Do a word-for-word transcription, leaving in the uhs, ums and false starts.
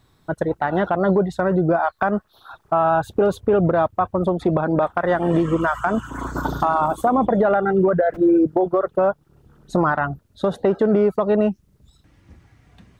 ceritanya, karena gue di sana juga akan uh, spill-spill berapa konsumsi bahan bakar yang digunakan uh, selama perjalanan gue dari Bogor ke Semarang. So stay tune di vlog ini.